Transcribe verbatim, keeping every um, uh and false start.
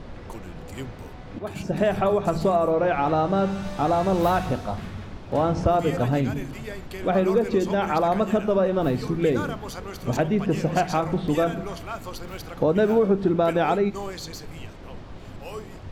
wax saxiixa waxa soo arooray calaamad calaamad laaxiqa oo aan saabiq ahayn waxay uga jeednaa calaamad ka daba imanayso leeyahay oo xadiidka saxiixa ku sugan oo nabigu wuxuu tilmaamay calayhi